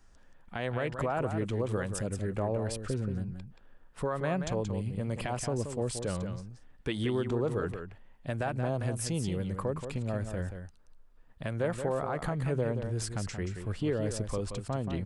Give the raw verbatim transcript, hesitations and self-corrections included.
I am right glad of your deliverance out of your dolorous imprisonment. For a man told me in the castle of Four Stones that ye were delivered, and that man had seen you in the court of King Arthur. And therefore I come hither into this country, for here I suppose to find you.